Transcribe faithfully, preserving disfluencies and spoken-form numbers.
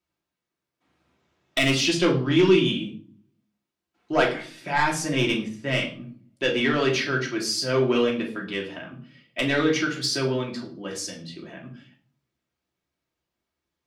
And it's just a really, like, fascinating thing that the early church was so willing to forgive him, and the early church was so willing to listen to him.